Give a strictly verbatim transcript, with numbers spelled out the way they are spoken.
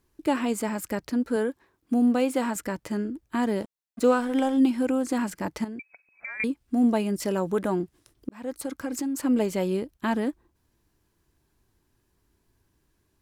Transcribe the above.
गाहाय जाहाज गाथोनफोर मुम्बाइ जाहाज गाथोन आरो जवाहरलाल नेहरू जाहाज गाथोन, मुम्बाइ ओनसोलावबो दं, भारत सोरखारजों सामलायजायो आरो